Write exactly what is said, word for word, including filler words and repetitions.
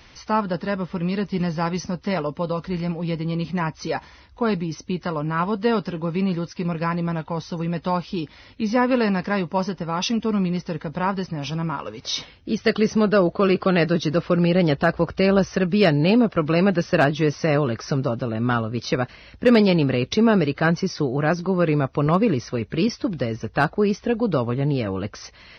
Stav da treba formirati nezavisno telo pod okriljem Ujedinjenih nacija, koje bi ispitalo navode o trgovini ljudskim organima na Kosovu i Metohiji, izjavila je na kraju posete Vašingtonu ministarka pravde Snežana Malović. Istakli smo da ukoliko ne dođe do formiranja takvog tela, Srbija nema problema da sarađuje sa Euleksom, dodala je Malovićeva. Prema njenim rečima, Amerikanci su u razgovorima ponovili svoj pristup da je za takvu istragu dovoljan i Euleks.